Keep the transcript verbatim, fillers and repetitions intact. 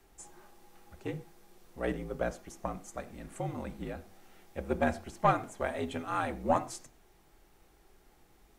Okay, rating the best response slightly informally here. If the best response, where agent I wants